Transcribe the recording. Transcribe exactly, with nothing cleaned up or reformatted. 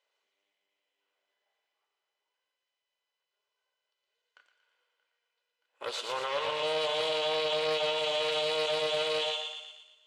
حسبنا الله